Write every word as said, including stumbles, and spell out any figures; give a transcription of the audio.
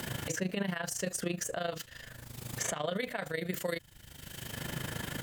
Basically going to have six weeks of solid recovery before you